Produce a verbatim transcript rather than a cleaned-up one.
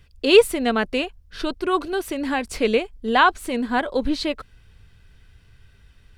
এই সিনেমাতে শত্রুঘ্ন সিনহার ছেলে লাভ সিনহার অভিষেক।